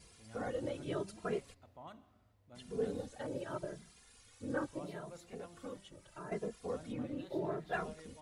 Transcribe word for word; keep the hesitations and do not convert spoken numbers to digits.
Gardening yields quite as any other. Nothing else can approach it, either for beauty or bounty.